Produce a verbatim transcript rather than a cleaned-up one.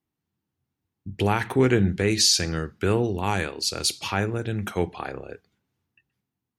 Blackwood and bass singer Bill Lyles as pilot and co-pilot.